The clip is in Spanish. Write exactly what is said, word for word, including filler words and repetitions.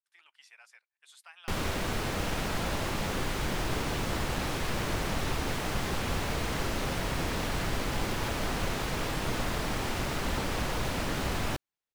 lo quisiera hacer. Eso está en la...